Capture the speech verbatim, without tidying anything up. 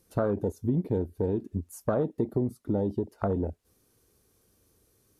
Teilt das Winkelfeld in zwei deckungsgleiche Teile.